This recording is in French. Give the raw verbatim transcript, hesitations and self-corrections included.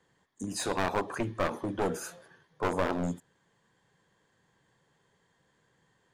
Il sera repris par Rudolf Powarnitz.